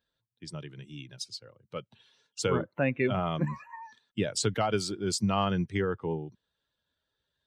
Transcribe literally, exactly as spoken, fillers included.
He's not even a he necessarily. But so right. Thank you. um, yeah. So God is this non-empirical